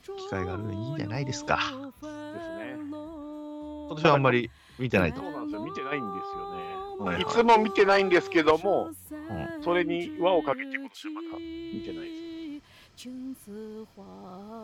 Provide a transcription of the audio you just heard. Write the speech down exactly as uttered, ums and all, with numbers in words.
機会があるのいいじゃないですか。ですね。今年はあんまり見てないと。そうなんですよ。見てないんですよね。はいはい、いつも見てないんですけども、うん、それに輪をかけて今年はまた見てないです。